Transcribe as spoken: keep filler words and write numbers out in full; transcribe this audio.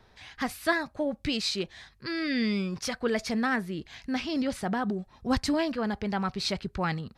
hasa kwa upishi. Mmm, chakula cha nazi. Na hii ndio sababu watu wengi wanapenda mapishi ya kipwani.